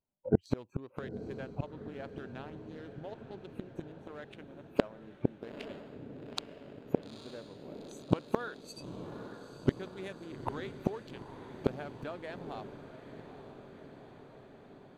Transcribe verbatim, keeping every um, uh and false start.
They're still too afraid to say that publicly after nine years, multiple defeats in insurrection, and a felony conviction. Same as it ever was. But first, because we had the great fortune to have Doug Emhoff